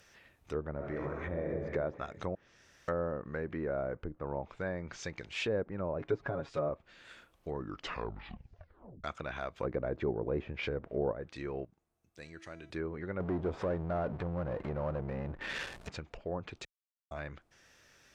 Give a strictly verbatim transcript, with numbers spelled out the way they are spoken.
they're going to be like, hey, this guy's not going, or maybe I picked the wrong thing, sinking ship, you know, like this kind of stuff. Or your terms, not going to have like an ideal relationship or ideal thing you're trying to do. You're going to be just like not doing it, you know what I mean? It's important to take time